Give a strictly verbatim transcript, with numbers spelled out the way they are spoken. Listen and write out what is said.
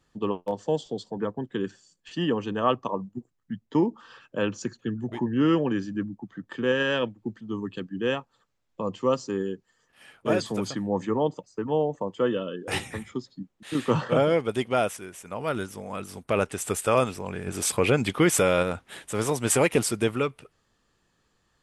de l'enfance, on se rend bien compte que les filles, en général, parlent beaucoup plus tôt. Elles s'expriment Oui. beaucoup mieux, ont les idées beaucoup plus claires, beaucoup plus de vocabulaire. Enfin, tu vois, c'est... Elles Ouais, sont tout à fait. aussi moins violentes, forcément. Enfin, tu vois, il y a, il y a plein de choses qui... quoi. Ouais, ouais, bah dès que bah c'est c'est normal, elles ont elles ont pas la testostérone, elles ont les oestrogènes, du coup, et ça ça fait sens. Mais c'est vrai qu'elles se développent